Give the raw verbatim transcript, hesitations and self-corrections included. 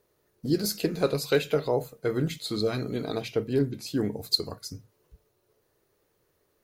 Jedes Kind hat das Recht darauf, erwünscht zu sein und in einer stabilen Beziehung aufzuwachsen.